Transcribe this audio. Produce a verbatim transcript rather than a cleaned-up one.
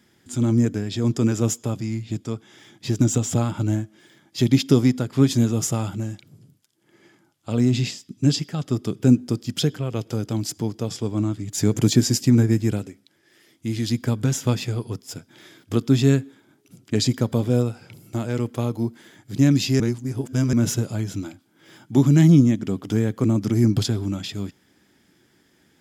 co na mě jde, že on to nezastaví, že to že nezasáhne, že když to ví, tak proč nezasáhne. Ale Ježíš neříká to, to tento ti překladatel tam spoutá slova navíc, jo, protože si s tím nevědí rady. Ježíš říká bez vašeho otce, protože, jak říká Pavel na Areopágu, v něm žije, vyhovíme se a jsme. Bůh není někdo, kdo je jako na druhém břehu našeho.